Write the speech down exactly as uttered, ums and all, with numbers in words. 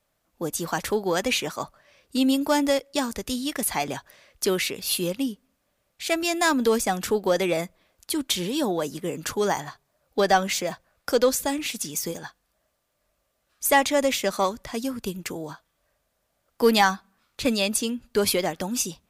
我计划出国的时候，移民官的要的第一个材料就是学历。身边那么多想出国的人，就只有我一个人出来了。我当时可都三十几岁了。下车的时候，他又叮嘱我：姑娘，趁年轻多学点东西，